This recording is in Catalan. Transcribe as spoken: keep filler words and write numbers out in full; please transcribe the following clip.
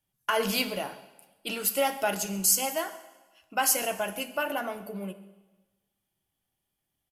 El llibre, il·lustrat per Junceda, va ser repartit per la Mancomunitat.